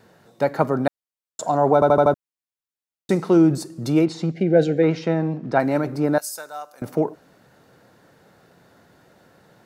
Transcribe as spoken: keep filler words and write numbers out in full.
that cover networks on our web. This includes D H C P reservation, dynamic D N S setup, and for